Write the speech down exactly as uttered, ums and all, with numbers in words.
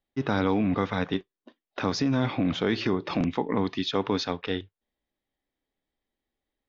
啲大佬唔該快啲，頭先喺洪水橋同福路跌左部手機